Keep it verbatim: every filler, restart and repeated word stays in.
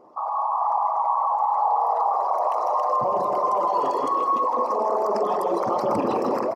Competition.